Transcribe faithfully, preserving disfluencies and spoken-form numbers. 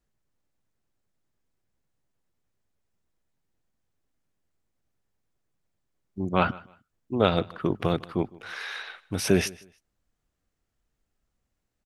वाह, बहुत खूब बहुत खूब। मुझसे